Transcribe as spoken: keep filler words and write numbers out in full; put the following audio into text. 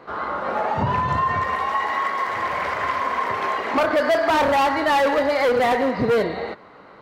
marka dad baa raadinaya wixii ay raadin jireen